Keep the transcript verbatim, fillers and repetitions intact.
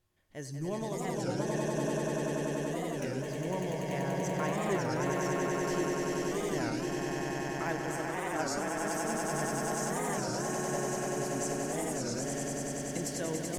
As normal as normal as I could. I was a and so